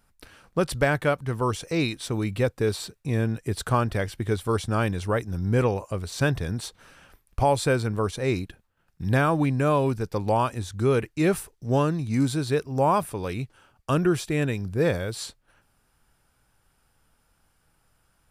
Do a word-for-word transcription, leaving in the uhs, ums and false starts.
Let's back up to verse eight so we get this in its context, because verse nine is right in the middle of a sentence. Paul says in verse eight, "Now we know that the law is good if one uses it lawfully, understanding this,